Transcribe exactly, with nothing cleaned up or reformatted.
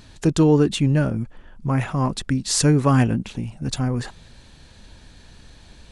the door that you know, my heart beat so violently that I was